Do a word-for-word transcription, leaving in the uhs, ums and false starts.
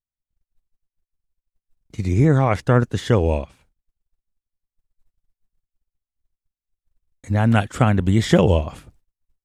Did you hear how I started the show off? And I'm not trying to be a show-off.